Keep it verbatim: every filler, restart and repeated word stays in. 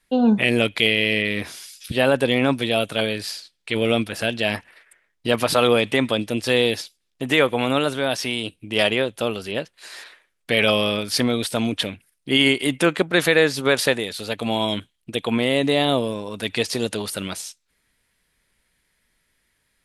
Sí, en lo que ya la termino, pues ya otra vez que vuelvo a empezar, ya, ya pasó algo de tiempo. Entonces, te digo, como no las veo así diario, todos los días, pero sí me gusta mucho. ¿Y, y tú qué prefieres ver series? O sea, como de comedia o de qué estilo te gustan más?